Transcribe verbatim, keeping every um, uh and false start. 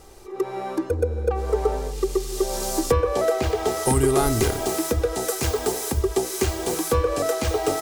Audiolanda.